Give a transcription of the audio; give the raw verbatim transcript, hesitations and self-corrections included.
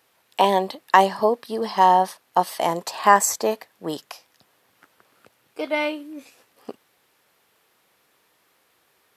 and I hope you have a fantastic week. Good day.